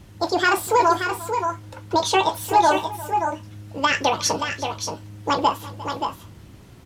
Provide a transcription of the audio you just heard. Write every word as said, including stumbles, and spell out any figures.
If you have a swivel, have a swivel, make sure it's swiveled, it's swiveled that direction, that direction, like this, like this.